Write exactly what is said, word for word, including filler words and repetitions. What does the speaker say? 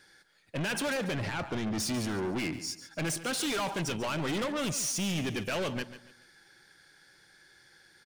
And that's what had been happening to Cesar Ruiz, and especially at offensive line, where you don't really see the development